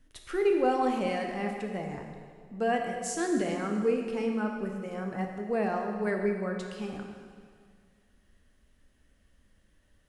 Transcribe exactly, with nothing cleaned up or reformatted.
Pretty well ahead after that, but at sundown we came up with them at the well where we were to camp.